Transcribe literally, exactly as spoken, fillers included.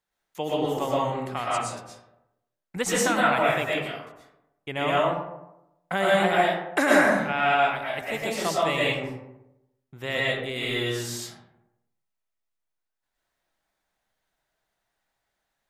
foldable phone concept. This is something I think of, you know? I, I, uh, I think of something that is